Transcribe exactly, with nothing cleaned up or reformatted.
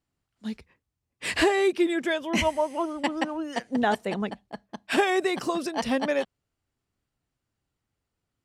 I'm like, hey, can you transfer someone? Nothing. I'm like, hey, they close in ten minutes.